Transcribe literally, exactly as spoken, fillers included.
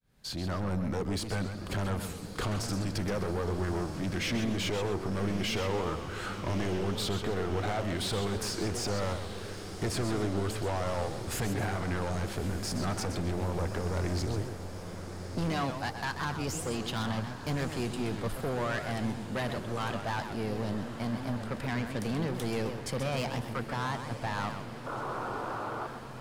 So, you know, and that we spent kind of constantly together, whether we were either shooting the show or promoting the show or on the awards circuit or what have you. So it's it's uh, it's a really worthwhile thing to have in your life, and it's not something you want to let go that easily. You know, obviously, John, I've interviewed you before and read a lot about you, and, and, and preparing for the interview today, I forgot about